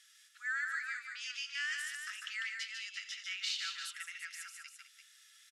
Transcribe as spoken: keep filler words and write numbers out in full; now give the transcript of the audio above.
Wherever you're meeting us, I guarantee you that today's show is going to have something